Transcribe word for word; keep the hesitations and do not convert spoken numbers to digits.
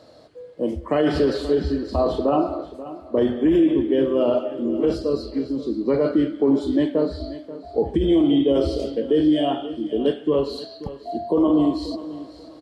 and crisis facing South Sudan by bringing together investors, business executives, policymakers, opinion leaders, academia, intellectuals, economists,